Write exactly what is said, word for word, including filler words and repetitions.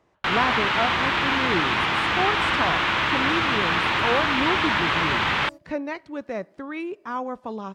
Lapping up with the news, sports talk, comedians, or movie reviews. Connect with that three-hour philosophy.